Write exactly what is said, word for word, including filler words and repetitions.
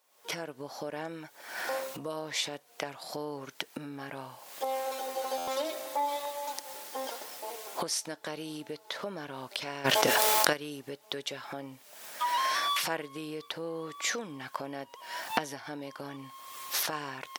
تر بخورم باشد در خورد مرا. حسن غریب تو مرا کرد غریب دو جهان، فردی تو چون نکند از همگان فرد